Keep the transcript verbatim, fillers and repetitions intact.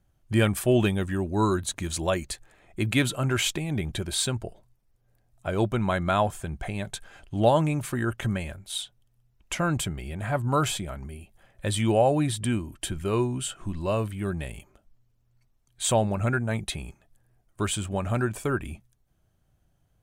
The unfolding of your words gives light. It gives understanding to the simple. I open my mouth and pant, longing for your commands. Turn to me and have mercy on me, as you always do to those who love your name. Psalm one hundred nineteen, verses one hundred thirty